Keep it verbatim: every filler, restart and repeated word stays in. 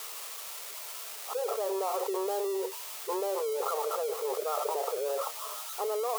Since then there have been many, many complications about the metaverse, and a lot